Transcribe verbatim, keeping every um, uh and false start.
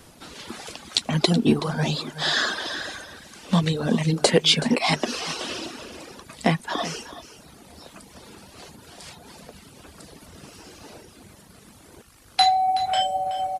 And don't you worry. Mummy won't let him touch you again. Ever.